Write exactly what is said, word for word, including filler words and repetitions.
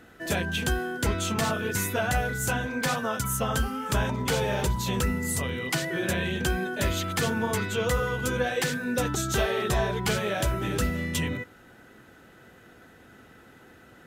Tek uçmak istersen kanatsan ben göyerçin soyuq üreyin eşk tomurcuq ürəyimdə çiçəklər göyərmir kim